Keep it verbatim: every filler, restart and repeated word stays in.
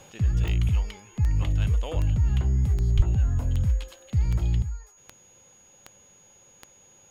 Didn't take long, long time at all.